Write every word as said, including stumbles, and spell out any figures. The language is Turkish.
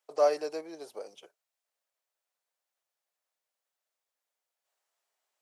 Dahil edebiliriz bence.